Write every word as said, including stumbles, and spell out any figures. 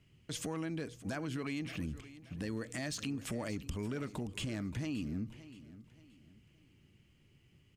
For Linda, that was really interesting. They were asking for a political campaign